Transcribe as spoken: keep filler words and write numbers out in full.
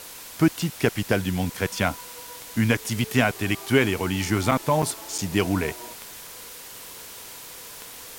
petite capitale du monde chrétien, une activité intellectuelle et religieuse intense s'y déroulait.